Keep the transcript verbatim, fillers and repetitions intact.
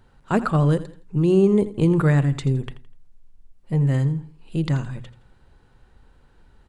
I call it mean ingratitude. And then he died.